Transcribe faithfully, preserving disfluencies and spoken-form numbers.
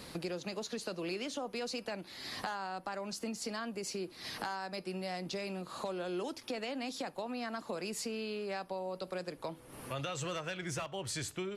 Ο κύριος Νίκος Χριστοδουλίδης, ο οποίος ήταν α, παρόν στην συνάντηση α, με την Jane Hall-Lute και δεν έχει ακόμη αναχωρήσει από το Προεδρικό. Φαντάζομαι θα θέλει τις απόψεις του.